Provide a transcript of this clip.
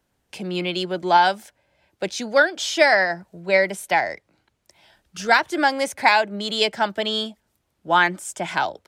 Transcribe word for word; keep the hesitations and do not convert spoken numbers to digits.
community would love, but you weren't sure where to start. Dropped among this crowd media company wants to help.